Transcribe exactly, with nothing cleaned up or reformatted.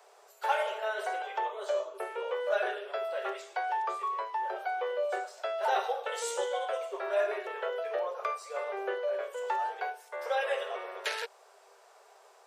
彼に関してのいろんな勝負とプライベートでもふたり飯食ったりもしてて、今だと思いました。ただ本当に仕事の時とプライベートで持ってるもの感が違うのをふたりの勝負初めてです。プライベートの